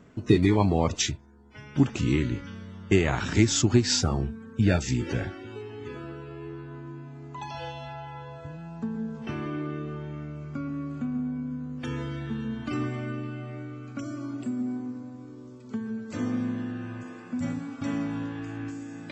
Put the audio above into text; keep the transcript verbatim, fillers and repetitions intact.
temeu a morte, porque ele é a ressurreição e a vida.